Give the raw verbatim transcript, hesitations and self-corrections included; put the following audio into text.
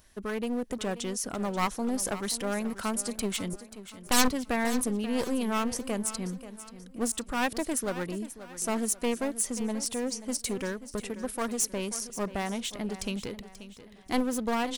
deliberating with the judges on the lawfulness of restoring the Constitution, found his barons immediately in arms against him, was deprived of his liberty, saw his favorites, his ministers, his tutor, butchered before his face, or banished and attainted, and was obliged